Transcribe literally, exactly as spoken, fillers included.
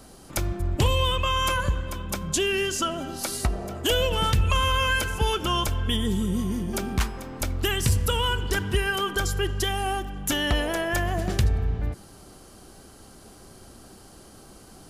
Who am I? Jesus, you are mindful of me. The stone the builders rejected